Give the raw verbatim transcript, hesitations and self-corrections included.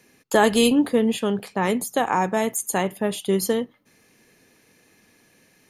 Dagegen können schon kleinste Arbeitszeitverstöße